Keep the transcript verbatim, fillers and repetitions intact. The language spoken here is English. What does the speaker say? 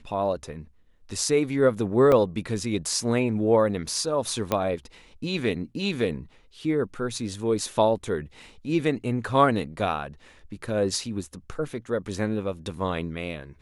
Politan, the savior of the world because he had slain war and himself survived, even, even, here Percy's voice faltered, even incarnate God, because he was the perfect representative of divine man.